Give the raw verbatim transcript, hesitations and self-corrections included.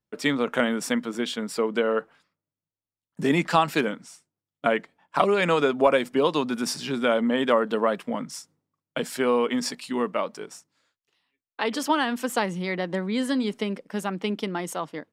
teams are kind of in the same position. So they're, they need confidence. Like, how do I know that what I've built or the decisions that I made are the right ones? I feel insecure about this. I just want to emphasize here that the reason you think, because I'm thinking myself here,